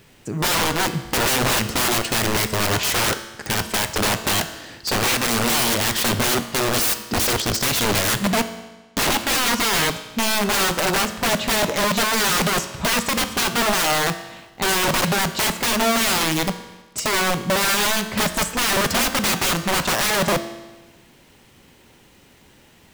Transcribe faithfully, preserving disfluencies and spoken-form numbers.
really very inflammatory for a short kind of fact about that. So Robin Lee actually wrote, he was essentially stationed there. He was a West Portrait engineer who's posted a Flintman wire, and he had just gotten married to Mary Custis Sly. We're talking about that in Portrait Ireland.